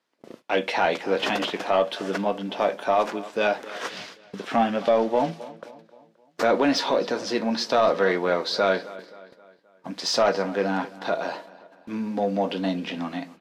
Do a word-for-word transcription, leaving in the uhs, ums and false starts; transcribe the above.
okay, because I changed the carb to the modern type carb with the, with the primer bulb on. But when it's hot, it doesn't seem to want to start very well, so I'm decided I'm going to put a more modern engine on it.